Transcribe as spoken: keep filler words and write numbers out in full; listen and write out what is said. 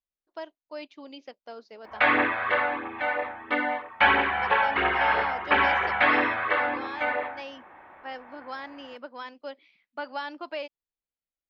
पर कोई छू नहीं सकता उसे, बता। मतलब आ, जो है सपना, भगवान नहीं। भ- भगवान नहीं है, भगवान को, भगवान को पे